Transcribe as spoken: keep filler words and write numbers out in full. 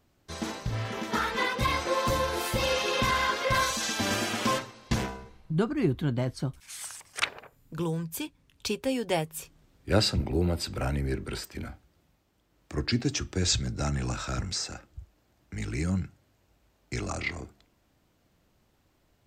Dobro jutro, deco. Glumci čitaju deci. Ja sam glumac Branimir Brstina. Pročitat ću pesme Danila Harmsa, Milion i Lažov.